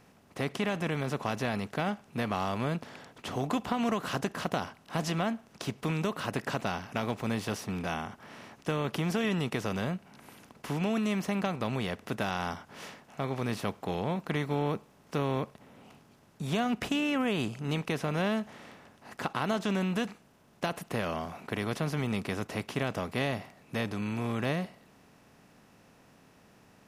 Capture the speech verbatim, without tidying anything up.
데키라 들으면서 과제하니까 내 마음은 조급함으로 가득하다. 하지만 기쁨도 가득하다. 라고 보내주셨습니다. 또 김소윤님께서는 부모님 생각 너무 예쁘다. 라고 보내주셨고, 그리고 또 이양피리 님께서는 안아주는 듯 따뜻해요. 그리고 천수민님께서 데키라 덕에 내 눈물에